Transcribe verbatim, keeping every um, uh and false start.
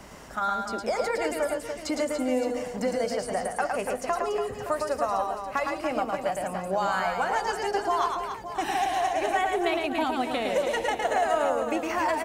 to introduce us to this new deliciousness. Okay, so tell me, first of all, how you came up with this and why. Why not just do the clock? Because that's making it complicated. No, because